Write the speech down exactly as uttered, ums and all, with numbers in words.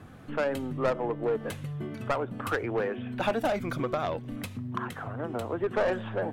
Same level of weirdness. That was pretty weird. How did that even come about? I can't remember. Was it for, it was